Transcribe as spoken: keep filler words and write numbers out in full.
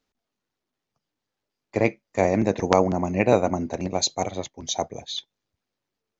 Crec que hem de trobar una manera de mantenir les parts responsables.